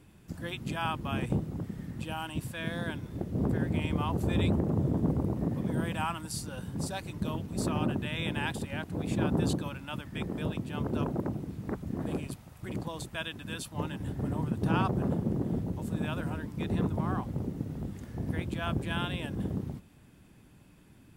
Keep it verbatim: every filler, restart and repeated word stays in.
Great job by Johnny Fair and Fair Game Outfitting. Put me right on, and this is the second goat we saw today. And actually, after we shot this goat, another big billy jumped up. I think he's pretty close bedded to this one and went over the top, and hopefully the other hunter can get him tomorrow. Great job, Johnny, and